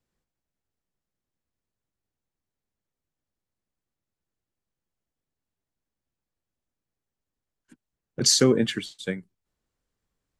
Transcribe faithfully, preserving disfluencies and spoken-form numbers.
That's so interesting.